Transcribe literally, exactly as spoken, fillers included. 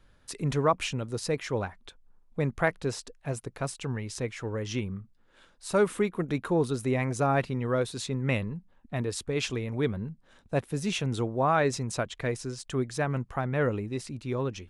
interruption of the sexual act, when practiced as the customary sexual regime, so frequently causes the anxiety neurosis in men, and especially in women, that physicians are wise in such cases to examine primarily this etiology.